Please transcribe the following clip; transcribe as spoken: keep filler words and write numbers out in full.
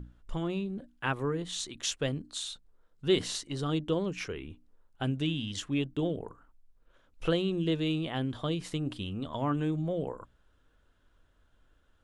Pine, avarice, expense, this is idolatry, and these we adore. Plain living and high thinking are no more.